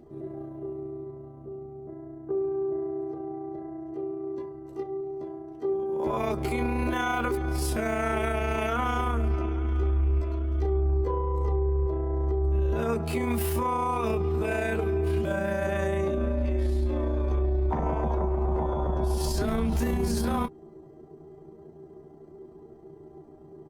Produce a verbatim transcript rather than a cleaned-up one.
Walking out of town, looking for a better place. Something's on.